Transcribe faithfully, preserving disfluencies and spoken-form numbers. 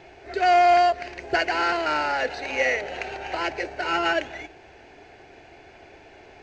जो सदा जिए पाकिस्तान।